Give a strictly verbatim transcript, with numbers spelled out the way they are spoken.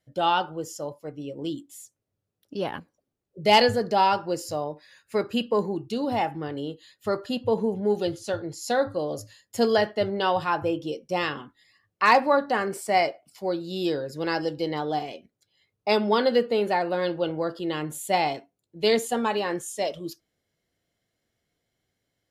dog whistle for the elites. Yeah. That is a dog whistle for people who do have money, for people who move in certain circles, to let them know how they get down. I've worked on set for years when I lived in L A. And one of the things I learned when working on set, there's somebody on set who's